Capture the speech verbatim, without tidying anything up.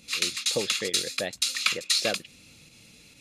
a post-fader effect to get the stub.